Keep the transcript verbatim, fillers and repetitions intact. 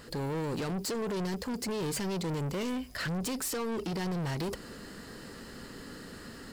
또 염증으로 인한 통증이 예상이 되는데 강직성이라는 말이